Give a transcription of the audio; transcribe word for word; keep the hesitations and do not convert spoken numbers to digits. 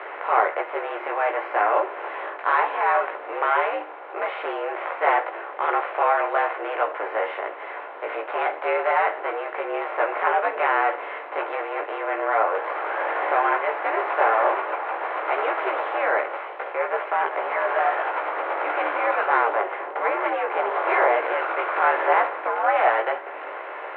part. It's an easy way to sew. I have my machine set on a far left needle position. If you can't do that, then you can use some kind of a guide to give you even rows. So I'm just going to sew, and you can hear it. Hear the fun, hear the, you can hear the bobbin. The reason you can hear it is because that thread